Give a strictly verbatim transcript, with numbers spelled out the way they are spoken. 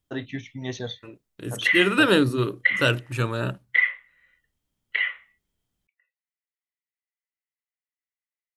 iki üç gün geçer. Eskişehir'de de mevzu sertmiş ama ya.